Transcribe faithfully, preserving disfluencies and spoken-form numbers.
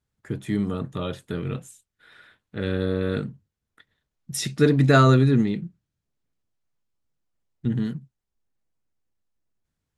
Kötüyüm ben tarihte biraz. Ee, Şıkları bir daha alabilir miyim? Hı hı.